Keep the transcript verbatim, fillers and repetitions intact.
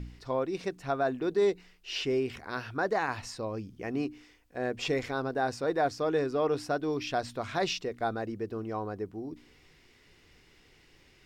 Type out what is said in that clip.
تاریخ تولد شیخ احمد احصایی. یعنی شیخ احمد احصایی در سال هزار و صد و شصت و هشت قمری به دنیا آمده بود.